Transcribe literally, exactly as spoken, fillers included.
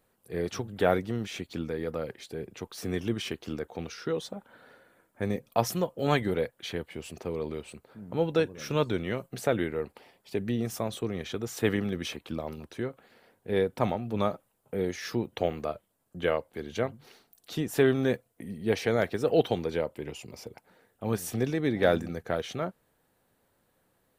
e, Hı çok hı. gergin bir şekilde ya da işte çok sinirli bir şekilde konuşuyorsa hani aslında ona göre şey yapıyorsun, tavır alıyorsun. Hı, Ama bu da tavır şuna alıyorsun. dönüyor. Misal veriyorum. İşte bir insan sorun yaşadı, sevimli bir şekilde anlatıyor. E, tamam buna e, şu tonda cevap Hı vereceğim. hı. Ki sevimli yaşayan herkese o tonda cevap veriyorsun mesela. Ama Evet. sinirli biri geldiğinde karşına